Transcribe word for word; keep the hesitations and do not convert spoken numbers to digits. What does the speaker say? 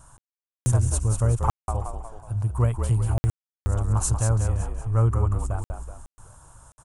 descendants were very powerful, and the great King Alexander of Macedonia rode one of them.